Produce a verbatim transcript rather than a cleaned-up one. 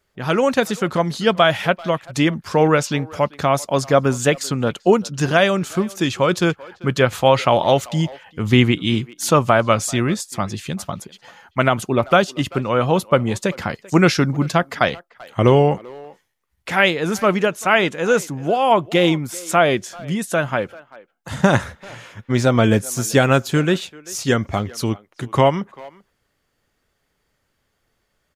Ja, hallo und herzlich willkommen hier bei Headlock, dem Pro Wrestling Podcast, Ausgabe sechshundertdreiundfünfzig. Heute mit der Vorschau auf die W W E Survivor Series zwanzig vierundzwanzig. Mein Name ist Olaf Bleich, ich bin euer Host, bei mir ist der Kai. Wunderschönen guten Tag, Kai. Hallo. Kai, es ist mal wieder Zeit. Es ist Wargames Zeit. Wie ist dein Hype? Ich sag mal, letztes Jahr natürlich C M Punk zurückgekommen.